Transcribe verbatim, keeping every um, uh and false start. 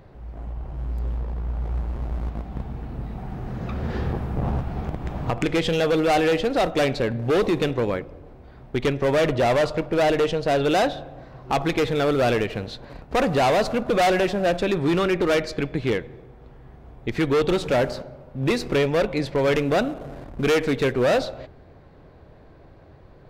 Application level validations or client side, both you can provide. We can provide JavaScript validations as well as application level validations. For JavaScript validations, actually we no need to write script here. If you go through Struts, this framework is providing one great feature to us.